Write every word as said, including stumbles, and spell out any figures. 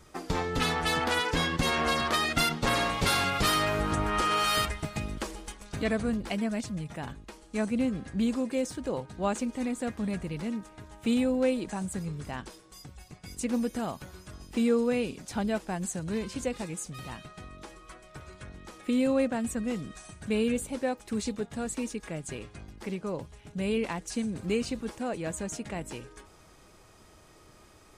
여러분 안녕하십니까? 여기는 미국의 수도 워싱턴에서 보내드리는 브이오에이 방송입니다. 지금부터 브이오에이 저녁 방송을 시작하겠습니다. 브이오에이 방송은 매일 새벽 두 시부터 세 시까지 그리고 매일 아침 네 시부터 여섯 시까지